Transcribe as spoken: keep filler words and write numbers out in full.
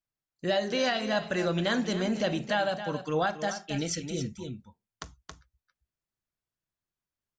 La aldea era predominantemente habitada por croatas en ese tiempo.